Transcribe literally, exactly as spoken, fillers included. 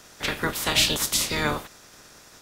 group sessions too.